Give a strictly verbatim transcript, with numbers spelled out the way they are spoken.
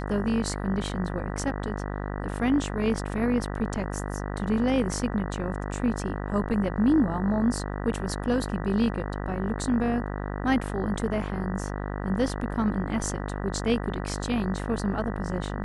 though these conditions were accepted, the French raised various pretexts to delay the signature of the treaty, hoping that meanwhile Mons, which was closely beleaguered by Luxembourg, might fall into their hands, and thus become an asset which they could exchange for some other possession.